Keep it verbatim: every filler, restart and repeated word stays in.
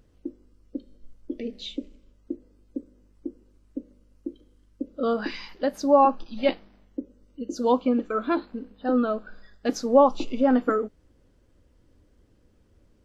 Bitch. Oh, let's walk. Yeah, let's walk Jennifer. Huh? Hell no. Let's watch Jennifer.